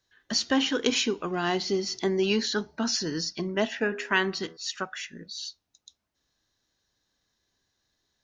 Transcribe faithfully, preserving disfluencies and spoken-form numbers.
A special issue arises in the use of buses in metro transit structures.